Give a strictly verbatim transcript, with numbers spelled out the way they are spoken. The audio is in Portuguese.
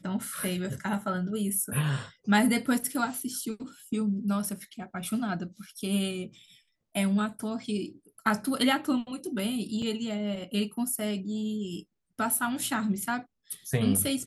tão feio, eu ficava falando isso. Mas depois que eu assisti o filme, nossa, eu fiquei apaixonada, porque é um ator que atua, ele atua muito bem e ele é, ele consegue passar um charme, sabe? Eu não Sim. sei